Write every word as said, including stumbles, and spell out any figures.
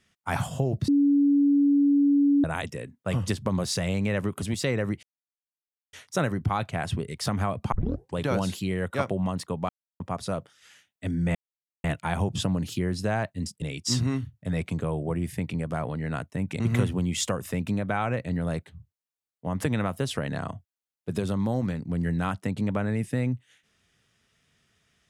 I hope that I did. Like huh. just by saying it every, because we say it every, it's not every podcast. We, it, somehow it pops up, like one here, a couple yep. months go by, it pops up. And man, man, I hope someone hears that and nates mm-hmm. and they can go, what are you thinking about when you're not thinking? Mm-hmm. Because when you start thinking about it and you're like, well, I'm thinking about this right now. But there's a moment when you're not thinking about anything